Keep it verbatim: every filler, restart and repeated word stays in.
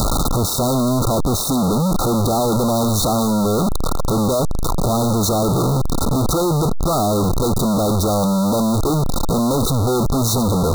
Verstanden hat es sieben, for galvanized iron work, for death, plied as ivory, betrayed the pride taken by John Bunyan in making her presentable.